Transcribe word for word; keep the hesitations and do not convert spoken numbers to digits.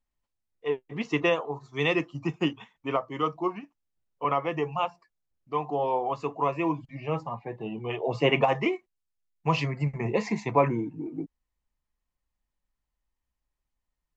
Et puis, c'était, on venait de quitter de la période Covid. On avait des masques. Donc, on, on se croisait aux urgences, en fait. Mais on s'est regardé. Moi, je me dis, mais est-ce que c'est pas le... le, le...